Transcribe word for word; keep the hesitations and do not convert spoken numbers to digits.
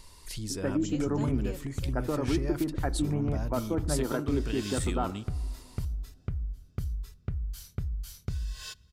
Diese haben die Probleme der Flüchtlinge verschärft, so Lombardi, secondo le previsioni.